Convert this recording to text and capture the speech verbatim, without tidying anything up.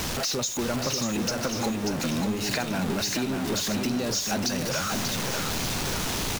les podran personalitzar tal com vulguin, modificant-ne l'estil, les plantilles, etcètera.